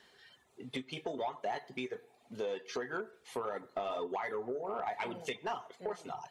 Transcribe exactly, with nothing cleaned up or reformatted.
Do people want that to be the the trigger for a, a wider war? I, I would think not. Of course not.